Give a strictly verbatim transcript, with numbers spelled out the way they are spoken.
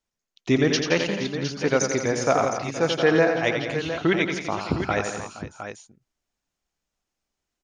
Dementsprechend müsste das Gewässer an dieser Stelle eigentlich Königsbach heißen.